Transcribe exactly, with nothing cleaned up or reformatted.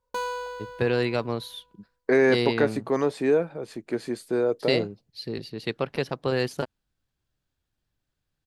pero digamos, Eh, época así eh, conocida, así que sí esté datada. sí, sí, sí, sí, porque esa puede estar